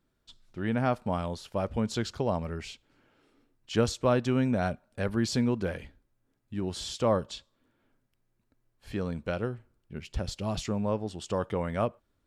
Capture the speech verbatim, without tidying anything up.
three and a half miles, five point six kilometers. Just by doing that every single day, you will start feeling better. Your testosterone levels will start going up.